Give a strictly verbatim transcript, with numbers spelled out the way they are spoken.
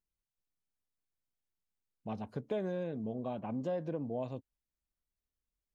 맞아. 그때는 뭔가 남자애들은 모아서